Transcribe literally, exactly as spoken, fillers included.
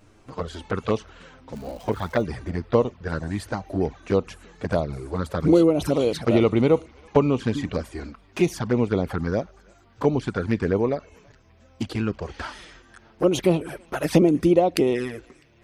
mejores expertos, como Jorge Alcalde, director de la revista Quo. George, ¿qué tal? Buenas tardes. Muy buenas tardes. Oye, lo primero, ponnos en situación. ¿Qué sabemos de la enfermedad? ¿Cómo se transmite el ébola? ¿Y quién lo porta? Bueno, es que parece mentira que